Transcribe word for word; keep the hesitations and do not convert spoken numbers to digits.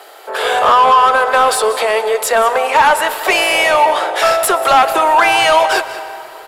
I wanna know, so can you tell me how's it feel to block the real?